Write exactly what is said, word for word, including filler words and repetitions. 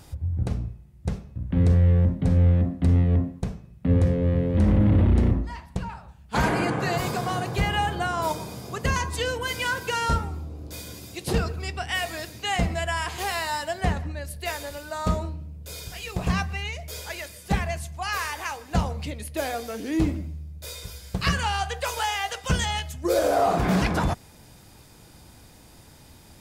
Can you stand the heat? Out of the door where the bullets rip!